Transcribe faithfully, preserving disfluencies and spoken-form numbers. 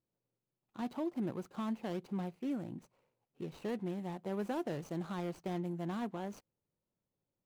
I told him it was contrary to my feelings. He assured me that there was others in higher standing than I was.